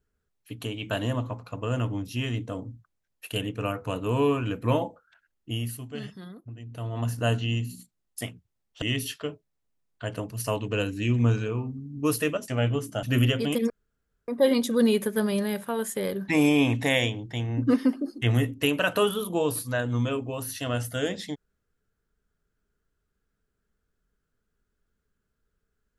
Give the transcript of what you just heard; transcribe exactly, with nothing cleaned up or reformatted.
Fiquei em Ipanema, Copacabana alguns dias, então fiquei ali pelo Arpoador, Leblon, e super. Uhum. Então é uma cidade, sim, turística, cartão postal do Brasil, mas eu gostei bastante, você vai gostar. Você deveria E tem conhecer. muita gente bonita também, né? Fala sério. Sim, tem, tem, tem, mui- tem para todos os gostos, né? No meu gosto tinha bastante.